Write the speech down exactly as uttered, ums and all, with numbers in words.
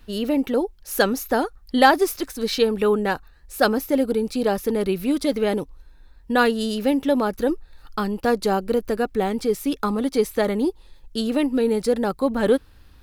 ఈవెంట్లో సంస్థ లాజిస్టిక్స్ విషయంలో ఉన్న సమస్యల గురించి రాసిన రివ్యూ చదివాను. నా ఈ ఈవెంట్లో మాత్రం అంతా జాగ్రత్తగా ప్లాన్ చేసి అమలు చేస్తారని ఈవెంట్ మేనేజర్ నాకు భరో